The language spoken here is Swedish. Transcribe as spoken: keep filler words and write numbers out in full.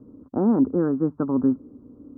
and irresistible desire.